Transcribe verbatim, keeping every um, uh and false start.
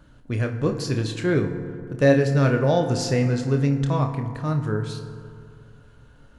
We have books, it is true, but that is not at all the same as living talk and converse.